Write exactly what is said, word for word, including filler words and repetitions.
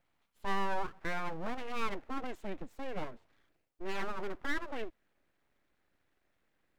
So I went ahead and put this so you can see those. Now, I'm going to probably